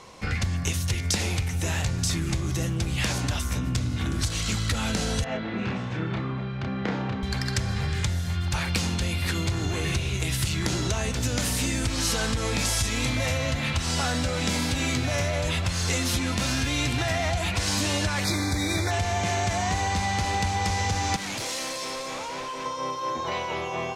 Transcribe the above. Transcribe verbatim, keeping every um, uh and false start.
If they take that too, then we have nothing to lose. You gotta let me through. I can make a way if you light the fuse. I know you see me, I know you need me. If you believe me, then I can be me.